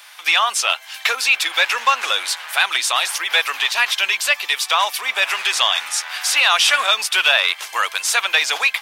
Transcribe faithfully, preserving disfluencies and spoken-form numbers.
The answer. Cozy two-bedroom bungalows, family-size three-bedroom detached and executive-style three-bedroom designs. See our show homes today. We're open seven days a week,